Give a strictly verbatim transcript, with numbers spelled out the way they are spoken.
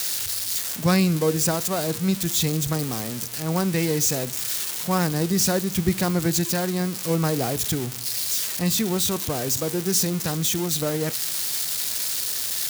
Guanyin Bodhisattva helped me to change my mind, and one day I said, Juan, I decided to become a vegetarian all my life too. And she was surprised, but at the same time she was very happy.